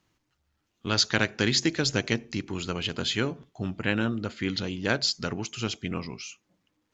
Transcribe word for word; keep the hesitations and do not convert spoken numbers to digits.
Les característiques d'aquest tipus de vegetació comprenen de fils aïllats d'arbustos espinosos.